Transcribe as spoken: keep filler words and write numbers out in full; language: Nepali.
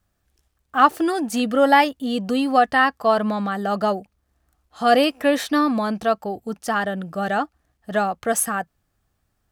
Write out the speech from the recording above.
आफ्नो जिब्रोलाई यी दुईवटा कर्ममा लगाऊ, हरे कृष्ण मन्त्रको उच्चारण गर र प्रसाद।